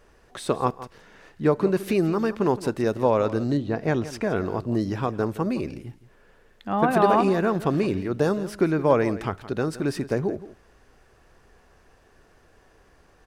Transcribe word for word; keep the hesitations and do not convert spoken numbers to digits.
Också att jag kunde finna mig på något sätt i att vara den nya älskaren och att ni hade en familj. Ja, för, för det var ja. eran familj och den skulle vara intakt och den skulle sitta ihop.